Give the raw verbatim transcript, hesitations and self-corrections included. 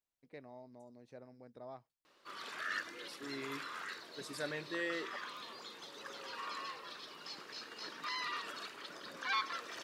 que no, no, no hicieron un buen trabajo. Sí, precisamente